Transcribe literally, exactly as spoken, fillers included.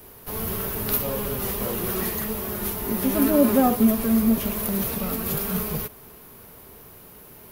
Это было, да, но это не значит, что не правда.